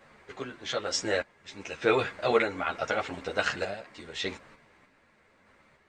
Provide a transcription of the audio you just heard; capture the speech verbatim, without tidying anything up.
الكل ان شاء الله سنة باش نتلفاوه اولا مع الاطراف المتدخله كيفاش